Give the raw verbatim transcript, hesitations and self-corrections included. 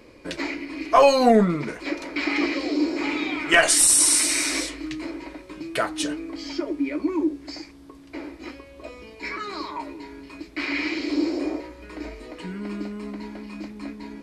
Own! Yes! Gotcha. Show me your moves.